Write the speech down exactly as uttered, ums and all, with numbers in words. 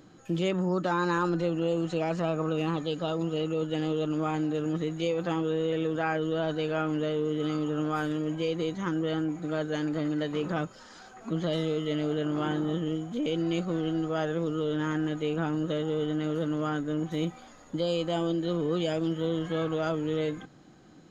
जे भूतानां जय